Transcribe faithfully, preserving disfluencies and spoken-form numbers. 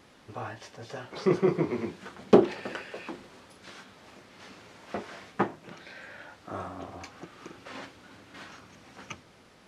Basta, tá?